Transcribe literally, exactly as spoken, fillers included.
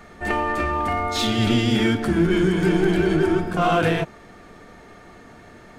散りゆく彼